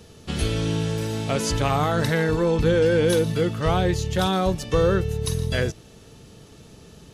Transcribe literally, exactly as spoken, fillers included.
A star heralded the Christ child's birth as